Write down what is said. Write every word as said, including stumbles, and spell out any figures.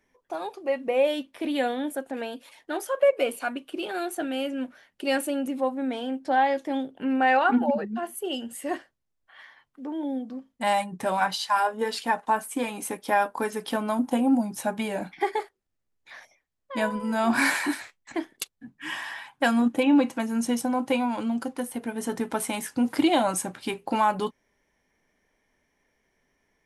Tanto bebê e criança também. Não só bebê, sabe? Criança mesmo. Criança em desenvolvimento. Ah, eu tenho o maior amor e Uhum. paciência do mundo. É, então a chave acho que é a paciência, que é a coisa que eu não tenho muito, sabia? Eu não, eu não tenho muito, mas eu não sei se eu não tenho, nunca testei pra ver se eu tenho paciência com criança, porque com adulto